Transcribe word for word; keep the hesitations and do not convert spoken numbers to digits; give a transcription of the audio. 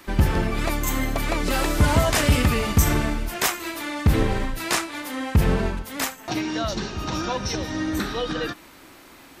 Tokyo, closing it.